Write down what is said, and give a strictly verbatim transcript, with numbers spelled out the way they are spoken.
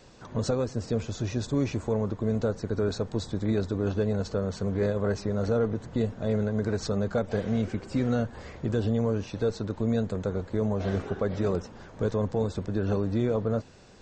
Он согласен с тем, что существующие формы документации, которые сопутствуют въезду гражданина стран СНГ в Россию на заработки, а именно миграционная карта, неэффективна и даже не может считаться документом, так как ее можно легко подделать. Поэтому он полностью поддержал идею об нас.